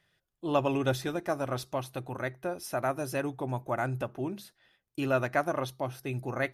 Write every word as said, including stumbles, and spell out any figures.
La valoració de cada resposta correcta serà de zero coma quaranta punts i la de cada resposta incorrecta